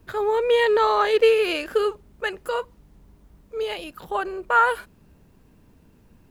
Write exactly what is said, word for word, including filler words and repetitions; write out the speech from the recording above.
คำว่าเมียน้อยดิคือมันก็เมียอีกคนปะ